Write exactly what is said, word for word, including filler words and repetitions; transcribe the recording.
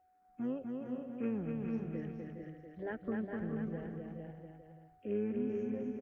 Eris, la confusa, Eris,